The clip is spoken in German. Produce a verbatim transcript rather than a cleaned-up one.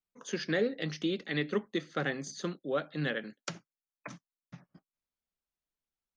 Zu schnell entsteht eine Druckdifferenz zum Ohrinneren.